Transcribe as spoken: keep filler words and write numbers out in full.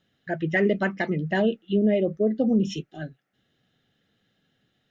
capital departamental y un aeropuerto municipal.